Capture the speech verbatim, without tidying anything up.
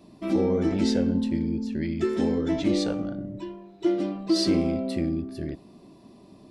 four D seven two three four G seven, C two three.